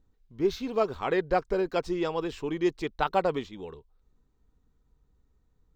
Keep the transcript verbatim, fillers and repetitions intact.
বেশিরভাগ হাড়ের ডাক্তারের কাছেই আমাদের শরীরের চেয়ে টাকাটা বেশি বড়।